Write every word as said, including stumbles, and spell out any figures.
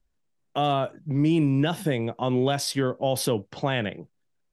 uh, mean nothing unless you're also planning.